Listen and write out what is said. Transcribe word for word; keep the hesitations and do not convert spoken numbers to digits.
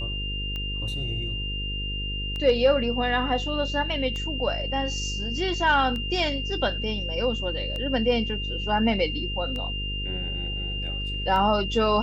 好像也有。对，也有离婚，然后还说的是他妹妹出轨，但实际上电日本电影没有说这个，日本电影就只说他妹妹离婚了。嗯嗯嗯，了解。然后就